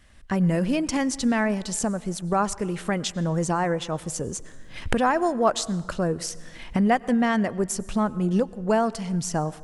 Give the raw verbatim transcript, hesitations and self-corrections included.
I know he intends to marry her to some of his rascally Frenchmen or his Irish officers, but I will watch them close, and let the man that would supplant me look well to himself,